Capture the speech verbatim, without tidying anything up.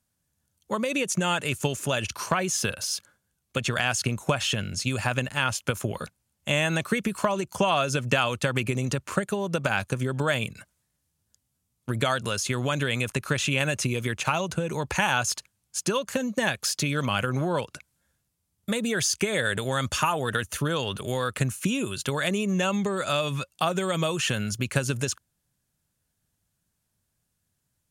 Or maybe it's not a full-fledged crisis, but you're asking questions you haven't asked before, and the creepy-crawly claws of doubt are beginning to prickle the back of your brain. Regardless, you're wondering if the Christianity of your childhood or past still connects to your modern world. Maybe you're scared or empowered or thrilled or confused or any number of other emotions because of this